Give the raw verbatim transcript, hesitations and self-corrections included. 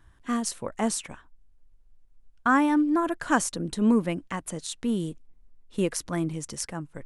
As for Estra, "I am not accustomed to moving at such speed," he explained his discomfort.